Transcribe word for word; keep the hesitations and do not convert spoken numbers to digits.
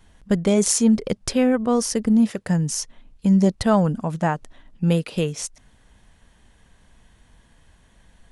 but there seemed a terrible significance in the tone of that "make haste."